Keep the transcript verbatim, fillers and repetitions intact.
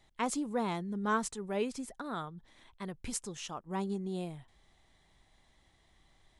As he ran, the master raised his arm and a pistol shot rang in the air.